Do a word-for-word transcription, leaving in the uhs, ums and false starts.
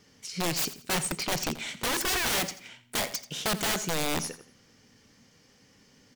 versatility. There is one word that he does use